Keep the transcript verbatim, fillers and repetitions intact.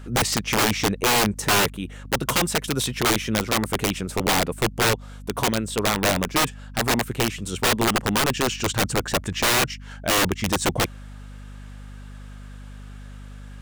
this situation in Turkey, but the context of the situation has ramifications for wider football. The comments around Real Madrid have ramifications as well. The Liverpool managers just had to accept a charge, uh, which he did so quickly.